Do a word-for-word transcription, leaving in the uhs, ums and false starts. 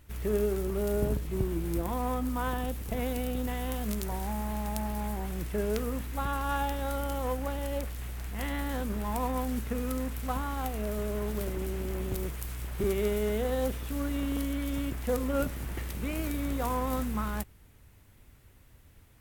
to look beyond my pain and long to fly away, and long to fly away. It's sweet to look beyond my